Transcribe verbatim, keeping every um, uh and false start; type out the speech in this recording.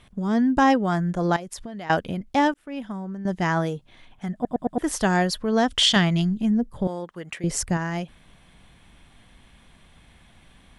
One by one the lights went out in every home in the valley, and all the stars were left shining in the cold wintry sky.